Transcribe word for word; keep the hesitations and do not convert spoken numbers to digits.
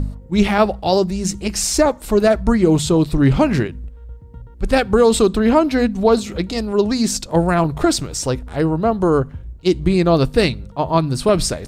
we have all of these except for that Brioso three hundred. But that Brioso three hundred was, again, released around Christmas. Like, I remember it being on the thing, on this website.